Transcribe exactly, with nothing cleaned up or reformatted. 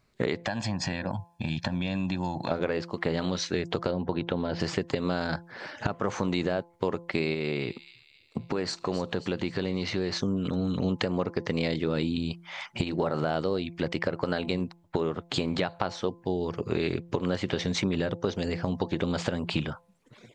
eh, tan sincero. Y también digo, agradezco que hayamos eh, tocado un poquito más este tema a profundidad porque, pues como te platicé al inicio, es un, un, un temor que tenía yo ahí eh, guardado y platicar con alguien por quien ya pasó por, eh, por una situación similar, pues me deja un poquito más tranquilo.